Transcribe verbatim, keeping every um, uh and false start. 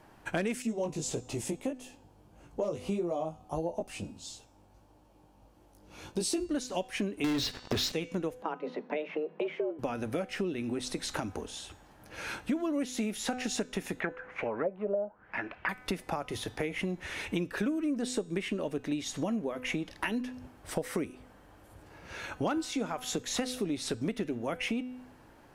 And if you want a certificate, well, here are our options. The simplest option is the Statement of Participation issued by the Virtual Linguistics Campus. You will receive such a certificate for regular and active participation, including the submission of at least one worksheet, and for free. Once you have successfully submitted a worksheet,